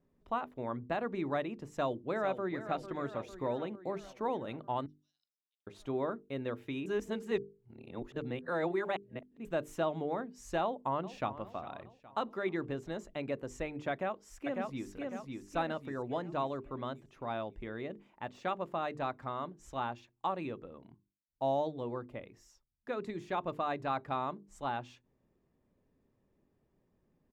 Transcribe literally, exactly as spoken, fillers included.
platform better be ready to sell wherever your customers are scrolling or strolling on their store, in their feed. That sell more, sell on Shopify. Upgrade your business and get the same checkout Skims uses. Sign up for your one dollar per month trial period at shopify.com slash audioboom. All lowercase. Go to shopify.com slash